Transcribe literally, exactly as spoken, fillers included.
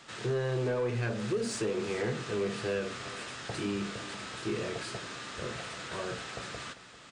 And then now we have this thing here, and we have d dx of r